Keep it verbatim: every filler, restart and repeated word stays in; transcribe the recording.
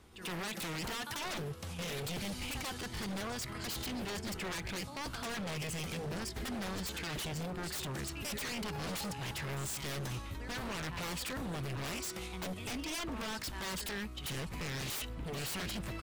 Directory dot com. And you can pick up the Pinellas Christian Business Directory full-color magazine in most Pinellas churches and bookstores, featuring devotions by Charles Stanley, Clearwater pastor Willie Rice, and Indian Rocks pastor Jeff Parrish. We're searching for